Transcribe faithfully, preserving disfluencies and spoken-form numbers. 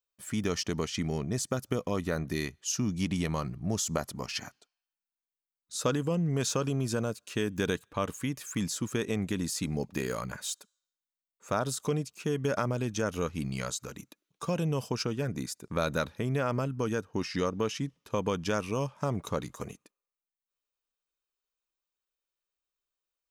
فی داشته باشیم و نسبت به آینده سوگیریمان مثبت باشد. سالیوان مثالی میزند که درک پارفیت فیلسوف انگلیسی مبدع آن است. فرض کنید که به عمل جراحی نیاز دارید. کار ناخوشایندی است و در حین عمل باید هوشیار باشید تا با جراح همکاری کنید.